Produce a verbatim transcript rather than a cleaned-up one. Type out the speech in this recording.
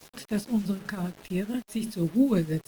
dass unsere Charaktere sich zur Ruhe setzen